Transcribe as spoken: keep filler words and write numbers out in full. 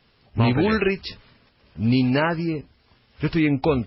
Ni Bullrich, ni nadie. Yo estoy en contra.